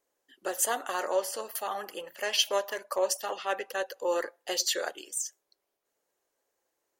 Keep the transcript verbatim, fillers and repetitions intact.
But some are also found in freshwater coastal habitat or estuaries.